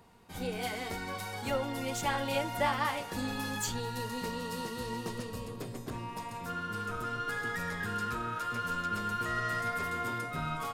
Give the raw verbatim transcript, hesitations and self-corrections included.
天永远相连在一起。